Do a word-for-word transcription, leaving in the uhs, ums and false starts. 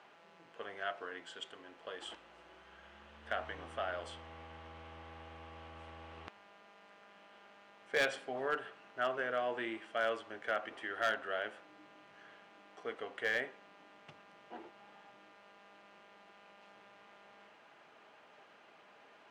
putting the operating system in place, copying the files. Fast forward, now that all the files have been copied to your hard drive, click OK.